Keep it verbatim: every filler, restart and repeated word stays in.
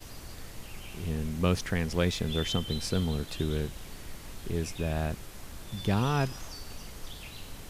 in most translations, or something similar to it, is that God